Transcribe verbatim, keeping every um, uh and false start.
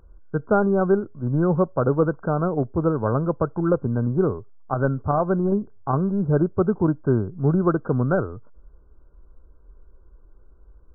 பிரித்தானியாவில் விநியோகப்படுவதற்கான ஒப்புதல் வழங்கப்பட்டுள்ள பின்னணியில் அதன் பாவனையை அங்கீகரிப்பது குறித்து முடிவெடுக்க முன்னர்